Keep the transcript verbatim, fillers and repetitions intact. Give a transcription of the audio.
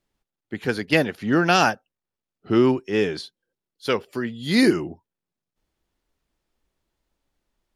Because again, if you're not, who is? So for you,